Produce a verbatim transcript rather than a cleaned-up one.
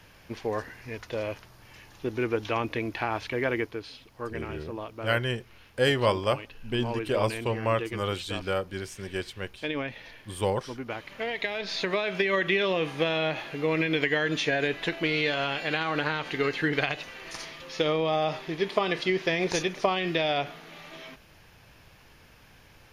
for. It, uh, it's a bit of a daunting task. I got to get this organized a lot better. Yani eyvallah. Belli ki Aston Martin aracıyla birisini geçmek anyway, zor. We'll be back. All right, guys, survived the ordeal of uh, going into the garden shed. It took me uh, an hour and a half to go through that. So uh, I did find a few things. I did find. Uh,